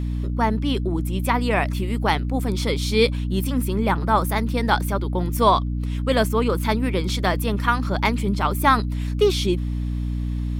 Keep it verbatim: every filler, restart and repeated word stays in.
关闭五级加里尔体育馆部分设施，以进行两到三天的消毒工作。为了所有参与人士的健康和安全着想，第十